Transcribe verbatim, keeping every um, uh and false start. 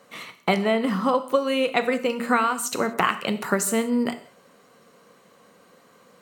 And then hopefully everything crossed, we're back in person